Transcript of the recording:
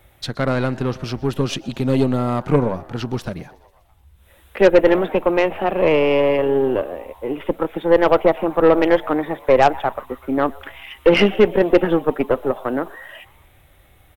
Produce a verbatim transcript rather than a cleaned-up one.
sacar adelante los presupuestos y que no haya una prórroga presupuestaria? Creo que tenemos que comenzar el, el, ese proceso de negociación por lo menos con esa esperanza, porque si no, siempre empiezas un poquito flojo, ¿no?